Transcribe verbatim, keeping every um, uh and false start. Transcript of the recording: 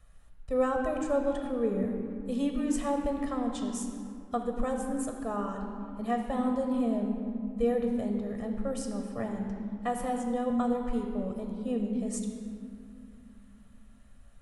Throughout their troubled career, the Hebrews have been conscious of the presence of God and have found in him their defender and personal friend, as has no other people in human history.